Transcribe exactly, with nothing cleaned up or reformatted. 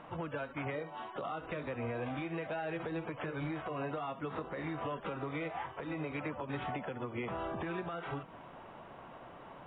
हो जाती है तो आप क्या करेंगे? रणबीर ने कहा अरे पहले पिक्चर रिलीज तो होने दो, आप लोग तो पहली फ्लॉप कर दोगे, पहली नेगेटिव पब्लिसिटी कर दोगे, तो ये बात हो